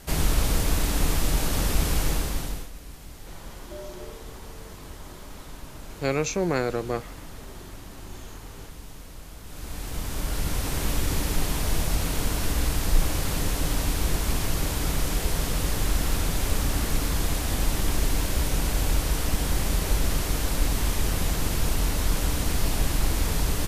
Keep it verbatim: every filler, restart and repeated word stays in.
Хорошо, моя раба.